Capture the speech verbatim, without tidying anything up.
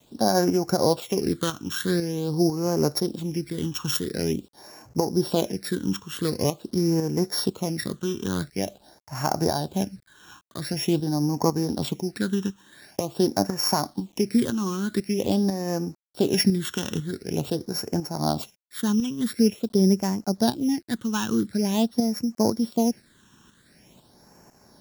der jo kan opstå i børns øh, hoveder, eller ting, som de bliver interesseret i. Hvor vi før i tiden skulle slå op i øh, leksikons og bøger, ja, der har vi iPad'en. Og så siger vi, nu går vi ind, og så googler vi det, og finder det sammen. Det giver noget, det giver en øh, fælles nysgerrighed, eller fælles interesse. Samlingen er slut for denne gang, og børnene er på vej ud på legepladsen, hvor de får